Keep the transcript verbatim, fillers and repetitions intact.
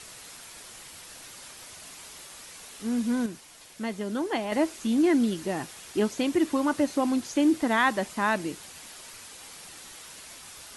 Uhum. Mas eu não era assim, amiga. Eu sempre fui uma pessoa muito centrada, sabe?